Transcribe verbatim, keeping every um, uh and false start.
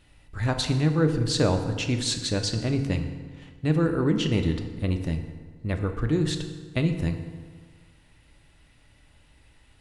Perhaps he never of himself achieved success in anything, never originated anything, never produced anything.